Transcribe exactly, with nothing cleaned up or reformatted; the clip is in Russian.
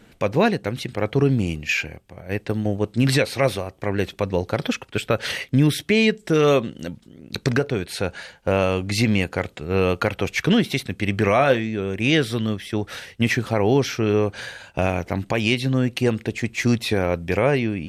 В подвале там температура меньше, поэтому вот нельзя сразу отправлять в подвал картошку, потому что не успеет подготовиться к зиме картошечка. Ну, естественно, перебираю ее, резаную всю, не очень хорошую, там, поеденную кем-то чуть-чуть, отбираю